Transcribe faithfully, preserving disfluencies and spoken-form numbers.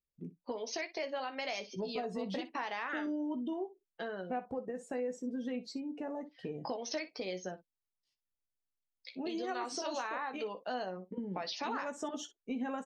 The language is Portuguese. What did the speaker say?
Com certeza ela merece. Vou e eu vou preparar tudo ah. para poder sair assim do jeitinho que ela quer. Com certeza. E, e do nosso lado, e... ah, hum, pode falar. Em relação, aos, em relação